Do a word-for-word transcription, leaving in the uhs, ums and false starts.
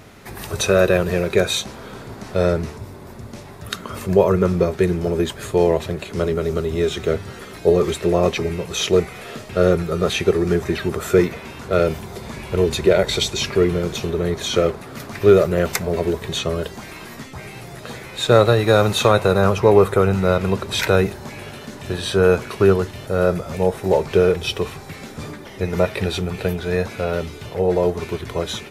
a tear down here, I guess. Um, from what I remember, I've been in one of these before, I think many, many, many years ago, although it was the larger one, not the slim, um, and that's you've got to remove these rubber feet um, in order to get access to the screw mounts underneath. So I'll do that now and we'll have a look inside. So there you go, I'm inside there now. It's well worth going in there. I mean, look at the state. There's uh, clearly um, an awful lot of dirt and stuff in the mechanism and things here, um, all over the bloody place.